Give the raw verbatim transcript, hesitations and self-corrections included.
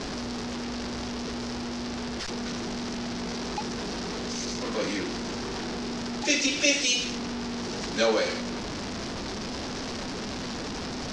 What about you? fifty fifty. No way.